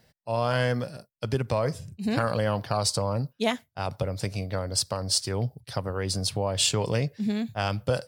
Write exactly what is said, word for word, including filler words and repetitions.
I'm a bit of both. Mm-hmm. Currently I'm cast iron. Yeah. Uh, but I'm thinking of going to spun still. We'll cover reasons why shortly. Mm-hmm. Um, but